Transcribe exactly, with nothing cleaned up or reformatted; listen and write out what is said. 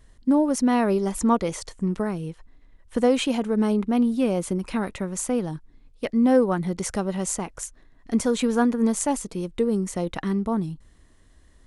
Nor was Mary less modest than brave, for though she had remained many years in the character of a sailor, yet no one had discovered her sex until she was under the necessity of doing so to Anne Bonny.